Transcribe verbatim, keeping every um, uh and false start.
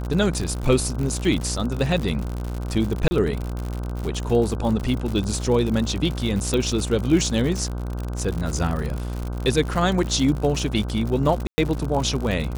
The notice posted in the streets under the heading, "To the Pillory," which calls upon the people to destroy the Mensheviki and socialist revolutionaries, said Nazariev, is a crime which you Bolsheviki will not be able to wash away.